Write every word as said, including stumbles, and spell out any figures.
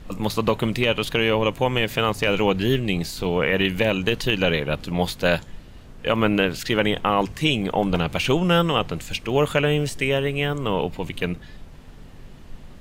att måste dokumentera, då ska du ju hålla på med finansiell rådgivning, så är det väldigt tydliga regler att du måste ja, men, skriva ner allting om den här personen och att den förstår själva investeringen och, och på vilken